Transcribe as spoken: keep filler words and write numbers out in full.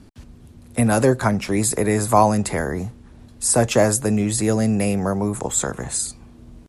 In other countries it is voluntary, such as the New Zealand Name Removal Service.